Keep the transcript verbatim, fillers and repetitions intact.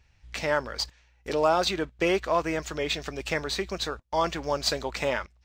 cameras. It allows you to bake all the information from the camera sequencer onto one single cam.